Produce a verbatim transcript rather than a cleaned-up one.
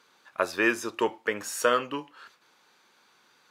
Às vezes eu estou pensando